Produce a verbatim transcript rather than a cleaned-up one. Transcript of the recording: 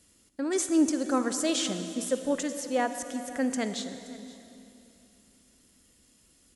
In listening to the conversation, he supported Sviatskiy's contention.